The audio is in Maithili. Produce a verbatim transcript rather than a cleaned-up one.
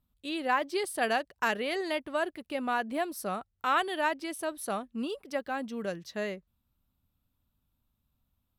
ई राज्य सड़क आ रेल नेटवर्क के माध्यमसँ आन राज्यसभसँ नीक जकाँ जुड़ल छै।